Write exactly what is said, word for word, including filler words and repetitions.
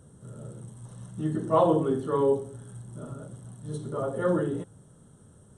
Uh, you could probably throw uh, just about every